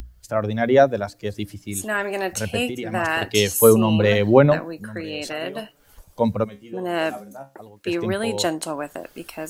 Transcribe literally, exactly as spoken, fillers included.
extraordinaria de las que es difícil so repetir, y además porque fue un hombre bueno, un hombre sabio, comprometido con la verdad, algo que es tiempo